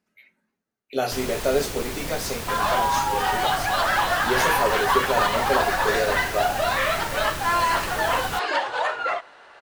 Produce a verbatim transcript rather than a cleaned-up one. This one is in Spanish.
Las libertades políticas se incrementaron en sus filas, y eso favoreció claramente la victoria de Aznar.